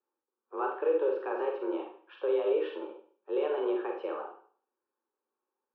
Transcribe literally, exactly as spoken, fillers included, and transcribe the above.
В открытую сказать мне, что я лишний, Лена не хотела.